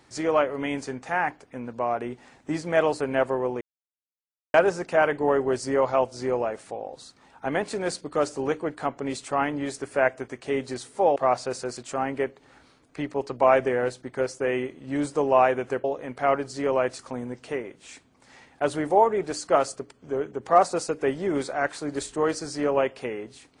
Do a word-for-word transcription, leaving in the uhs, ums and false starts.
zeolite remains intact in the body, these metals are never released. That is the category where ZeoHealth zeolite falls. I mention this because the liquid companies try and use the fact that the cage is full process as to try and get people to buy theirs, because they use the lie that they're in powdered zeolites clean the cage. As we've already discussed, the, the, the process that they use actually destroys the zeolite cage.